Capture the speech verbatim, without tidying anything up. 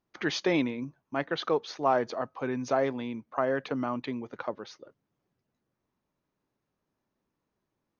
After staining, microscope slides are put in xylene prior to mounting with a cover slip.